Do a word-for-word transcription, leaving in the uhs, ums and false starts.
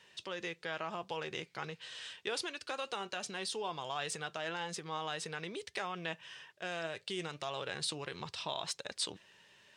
politiikkaa ja rahapolitiikkaa, niin jos me nyt katsotaan tässä näin suomalaisina tai länsimaalaisina, niin mitkä on ne ö, Kiinan talouden suurimmat haasteet sun?